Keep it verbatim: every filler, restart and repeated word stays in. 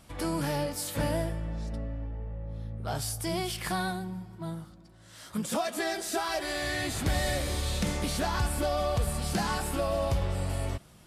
Du hältst fest, was dich krank macht. Und heute entscheide ich mich. Ich lass los, ich lass los.